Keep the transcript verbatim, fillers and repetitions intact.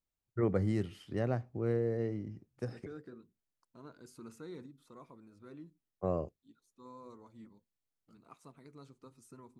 وبهير يا لهوي ده ضحك. كده كده. انا الثلاثيه دي بصراحه بالنسبه لي اه. يا اسطى رهيبه، من احسن الحاجات اللي انا شفتها في السينما في